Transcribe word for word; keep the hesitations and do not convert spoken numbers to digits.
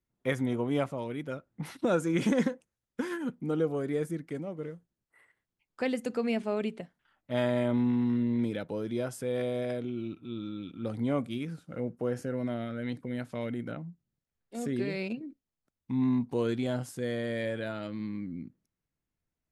Es mi comida favorita. Así que no le podría decir que no, creo. ¿Cuál es tu comida favorita? Em, mira, podría ser l- los ñoquis. eh, Puede ser una de mis comidas favoritas. Ok. Sí. Mm, podría ser. am,